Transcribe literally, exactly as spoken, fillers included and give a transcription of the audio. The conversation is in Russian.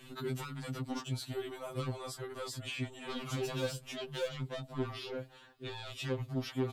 Это, это пушкинские времена, да, у нас когда освещение началось чуть даже попозже, чем Пушкин.